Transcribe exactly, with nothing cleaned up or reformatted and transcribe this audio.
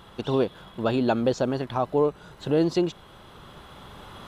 हुए। वहीं लंबे समय से ठाकुर सुरेंद्र सिंह